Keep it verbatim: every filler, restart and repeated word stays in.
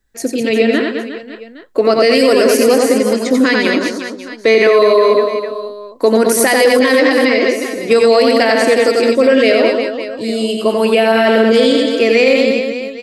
Tsukino Yona, como te digo, lo sigo hace muchos años, pero como sale una vez al mes, yo voy cada cierto tiempo lo leo, y como ya lo leí, quedé,